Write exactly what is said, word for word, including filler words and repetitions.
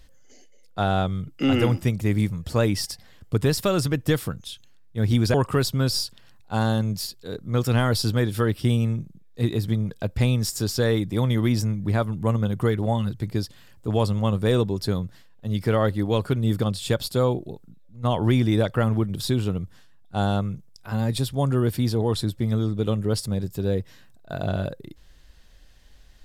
Um, mm. I don't think they've even placed. But this fella's a bit different. You know, he was before Christmas, and uh, Milton Harris has made it very keen. It has been at pains to say the only reason we haven't run him in a Grade One is because there wasn't one available to him. And you could argue, well, couldn't he have gone to Chepstow? Well, not really. That ground wouldn't have suited him. Um, and I just wonder if he's a horse who's being a little bit underestimated today. Uh,